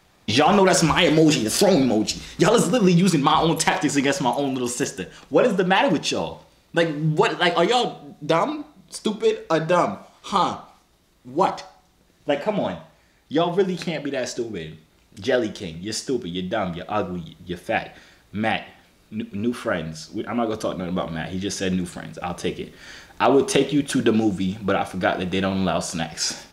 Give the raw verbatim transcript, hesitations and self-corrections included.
Y'all know that's my emoji, the throwing emoji. Y'all is literally using my own tactics against my own little sister. What is the matter with y'all? Like, what, like, are y'all dumb, stupid, or dumb? Huh? What? Like, come on. Y'all really can't be that stupid. Jelly King, you're stupid, you're dumb, you're ugly, you're fat. Matt, new, new friends. I'm not gonna talk nothing about Matt. He just said new friends. I'll take it. I would take you to the movie, but I forgot that they don't allow snacks.